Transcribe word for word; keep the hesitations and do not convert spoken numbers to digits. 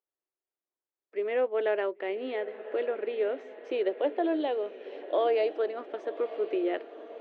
Primero por la Araucanía, después los ríos. Sí, después están los lagos. Hoy ahí podríamos pasar por Frutillar.